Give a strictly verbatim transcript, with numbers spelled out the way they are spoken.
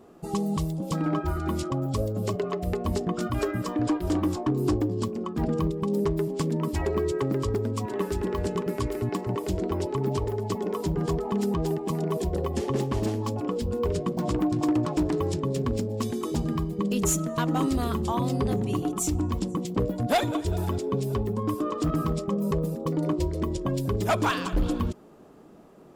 It's Abama on the beat. Hey! Hoppa!